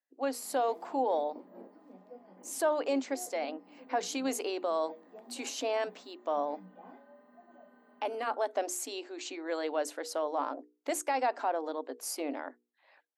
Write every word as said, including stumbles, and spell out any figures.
was so cool. So interesting how she was able to sham people and not let them see who she really was for so long. This guy got caught a little bit sooner.